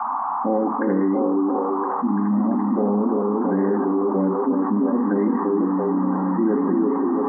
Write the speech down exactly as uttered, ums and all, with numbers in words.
Ok. uno, dos, tres, cuatro, cinco, seis, siete.